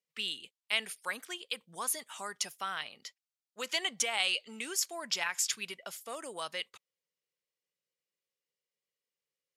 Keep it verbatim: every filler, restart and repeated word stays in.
be, and frankly, it wasn't hard to find. Within a day, News four Jax tweeted a photo of it